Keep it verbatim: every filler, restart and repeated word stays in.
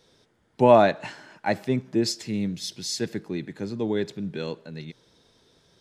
But I think this team specifically, because of the way it's been built and the